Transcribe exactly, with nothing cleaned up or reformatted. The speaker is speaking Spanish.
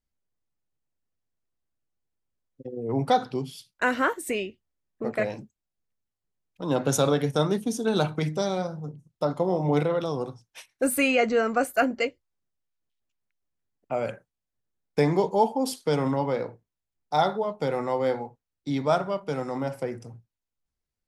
Eh, un cactus. Ajá, sí, un cactus. Ok. Coño, a pesar de que están difíciles, las pistas están como muy reveladoras. Sí, ayudan bastante. A ver, tengo ojos, pero no veo. Agua, pero no bebo. Y barba, pero no me afeito.